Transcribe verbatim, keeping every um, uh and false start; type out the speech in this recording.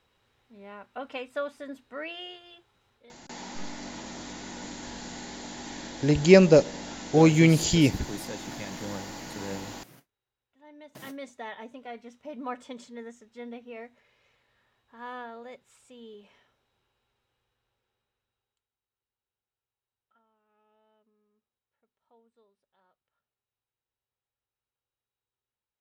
Yeah. Okay, so since Bree... Легенда о Юньхи. I missed, I missed that. I think I just paid more attention to this agenda here. Uh, let's see. Um, proposals up.